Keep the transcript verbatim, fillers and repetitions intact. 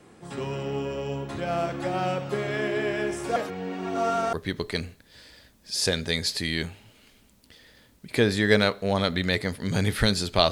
Where people can send things to you, because you're gonna want to be making as many friends as possible.